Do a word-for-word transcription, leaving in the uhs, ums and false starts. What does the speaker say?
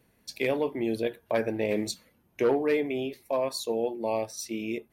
Scale of music by the names do, re, mi, fa, sol, la, si,